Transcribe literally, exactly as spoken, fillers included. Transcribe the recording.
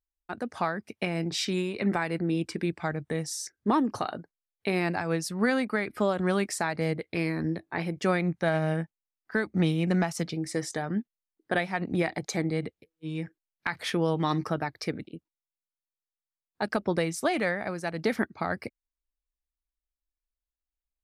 at the park, and she invited me to be part of this mom club. And I was really grateful and really excited. And I had joined the GroupMe, the messaging system, but I hadn't yet attended a actual mom club activity. A couple days later, I was at a different park.